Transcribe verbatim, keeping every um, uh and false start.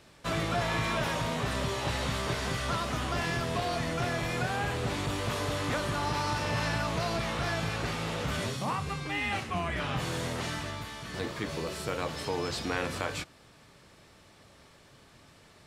I think people are fed up with all this manufacturing.